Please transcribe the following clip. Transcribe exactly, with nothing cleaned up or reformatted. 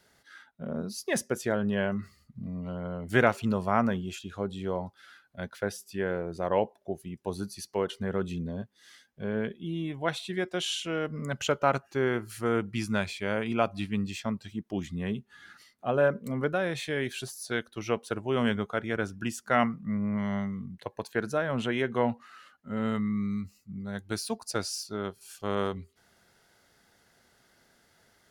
z niespecjalnie wyrafinowanej, jeśli chodzi o kwestie zarobków i pozycji społecznej rodziny i właściwie też przetarty w biznesie i lat dziewięćdziesiątych i później, ale wydaje się i wszyscy, którzy obserwują jego karierę z bliska, to potwierdzają, że jego jakby sukces w